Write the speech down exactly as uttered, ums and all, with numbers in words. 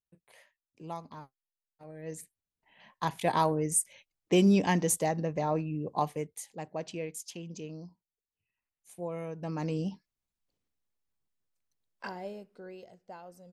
long hours after hours, then you understand the value of it, like what you're exchanging for the money. I agree a thousand